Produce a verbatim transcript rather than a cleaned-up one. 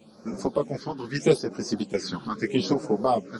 Il ne faut pas confondre vitesse et précipitation. Quand quelque chose faut bas après